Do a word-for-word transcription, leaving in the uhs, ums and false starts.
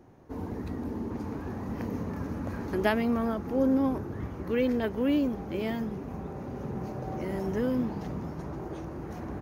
Ang daming mga puno. Green na green. Ayan. Ayan dun.